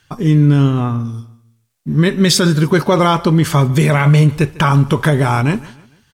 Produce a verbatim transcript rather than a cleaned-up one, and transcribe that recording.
in uh, messa dentro quel quadrato mi fa veramente tanto cagare.